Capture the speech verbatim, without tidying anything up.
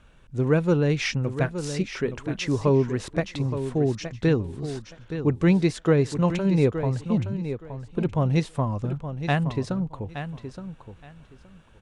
The revelation of that secret which you hold respecting the forged bills would bring disgrace not only upon him, but upon his father and his uncle.